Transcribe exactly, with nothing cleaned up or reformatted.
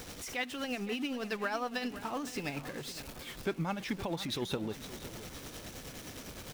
scheduling a meeting with the relevant policymakers. But monetary policy is also lit.